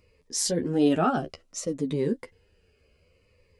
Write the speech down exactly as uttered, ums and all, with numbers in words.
"Certainly it ought," said the Duke.